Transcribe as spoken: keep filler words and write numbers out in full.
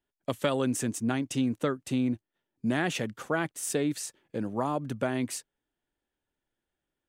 A felon since nineteen thirteen, Nash had cracked safes and robbed banks